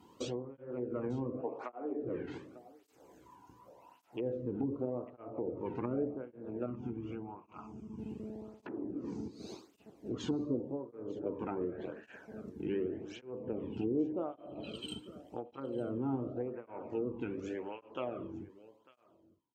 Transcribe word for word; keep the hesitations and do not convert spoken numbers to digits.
popravitelj. Jeste bukvalno tako, popravitelj našeg života. U svakom pogledu popravitelj. I životnog puta opravlja nas da idemo putem života,